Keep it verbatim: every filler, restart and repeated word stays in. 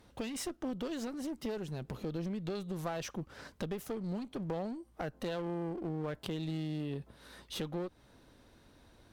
Corinthians por dois anos inteiros, né? Porque o dois mil e doze do Vasco também foi muito bom até o, o aquele... Chegou